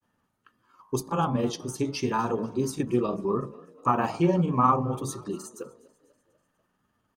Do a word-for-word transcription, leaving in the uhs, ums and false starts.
Os paramédicos retiraram o desfibrilador para reanimar o motociclista.